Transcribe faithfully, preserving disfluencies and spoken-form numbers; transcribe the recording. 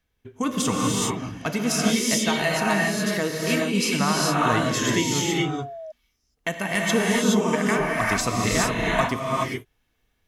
hovedpersonen. Og det vil sige, at der er sådan skrevet ind i scenariet, eller i systemet, at der er to hovedpersoner hver gang, og det er sådan, det er. Og det